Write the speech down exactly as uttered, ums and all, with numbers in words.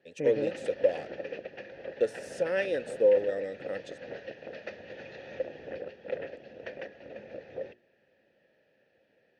It leads to thought. The science, though, around unconscious